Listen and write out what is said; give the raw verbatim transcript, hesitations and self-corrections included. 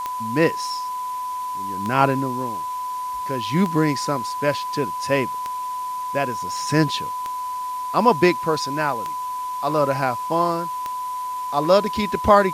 miss when you're not in the room, because you bring something special to the table that is essential. I'm a big personality. I love to have fun. I love to keep the party